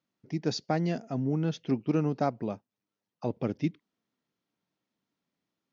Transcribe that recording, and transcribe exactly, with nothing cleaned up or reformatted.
Partit a Espanya amb una estructura notable: el Partit Comunista.